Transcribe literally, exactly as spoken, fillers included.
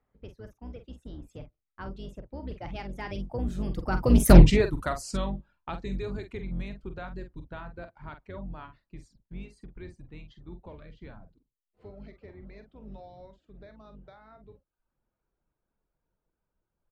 Pessoas com deficiência. A audiência pública, realizada em conjunto com a Comissão de Educação, atendeu o requerimento da deputada Raquel Marques, vice-presidente do colegiado. Foi um requerimento nosso demandado